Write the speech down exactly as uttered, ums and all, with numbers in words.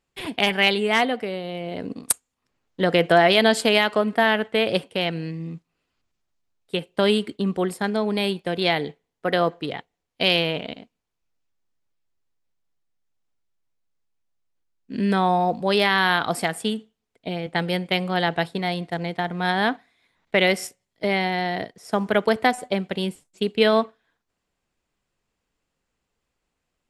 En realidad lo que, lo que todavía no llegué a contarte es que, mm, que estoy impulsando una editorial propia. Eh, no voy a, o sea, sí, eh, también tengo la página de internet armada, pero es, eh, son propuestas en principio